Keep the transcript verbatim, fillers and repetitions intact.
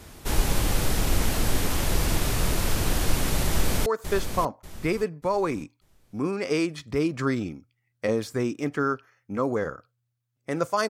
Fourth fist pump, David Bowie, Moon Age Daydream, as they enter Nowhere. And the final